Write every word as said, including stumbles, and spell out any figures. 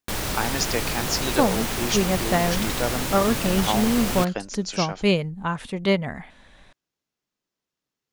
Eines der Kernziele der Europäischen Union besteht darin, Frauen ohne Grenzen zu schaffen. In after dinner.